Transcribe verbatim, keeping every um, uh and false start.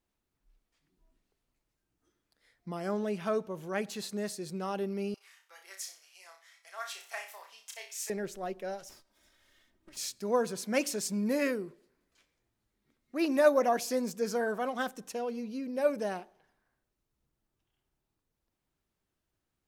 My only hope of righteousness is not in me, but it's in him. And aren't you thankful he takes sinners like us, restores us, makes us new? We know what our sins deserve. I don't have to tell you. You know that.